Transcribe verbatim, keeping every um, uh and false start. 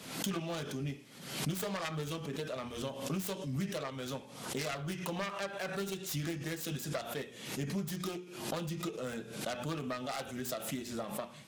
Tout le monde est étonné. Nous sommes à la maison, peut-être à la maison. Nous sommes huit à la maison. Et à huit, comment elle peut se tirer d'elle de cette affaire? Et pour dire que, on dit que euh, après le manga a violé sa fille et ses enfants.